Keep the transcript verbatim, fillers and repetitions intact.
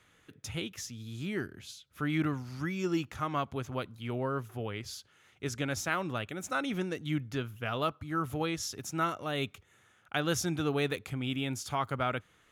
It takes years for you to really come up with what your voice is going to sound like. And it's not even that you develop your voice. It's not like I listen to the way that comedians talk about it.